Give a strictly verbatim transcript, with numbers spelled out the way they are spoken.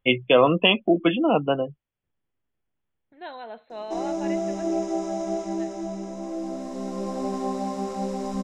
É que ela não tem culpa de nada, né? Não, ela só apareceu ali.